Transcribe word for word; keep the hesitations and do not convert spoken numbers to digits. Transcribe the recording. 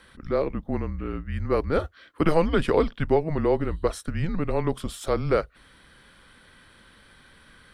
lærer du hvordan vinverden er. For det handler ikke alltid bare om å lage den beste vinen, men det handler også om å selge